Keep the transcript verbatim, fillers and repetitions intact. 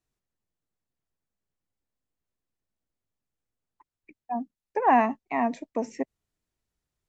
Değil mi? Yani çok basit.